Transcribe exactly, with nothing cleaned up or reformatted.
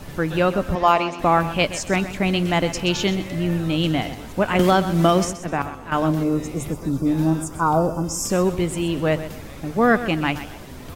For yoga, Pilates, bar, HIIT, strength training, meditation, you name it. What I love most about Alo Moves is the convenience. I am so busy with my work and my